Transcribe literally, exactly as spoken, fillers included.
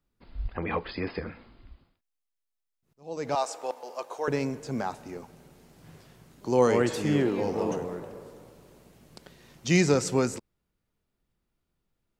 And we hope to see you soon. The Holy Gospel according to Matthew. Glory, Glory to, to you, O Lord. Lord. Jesus was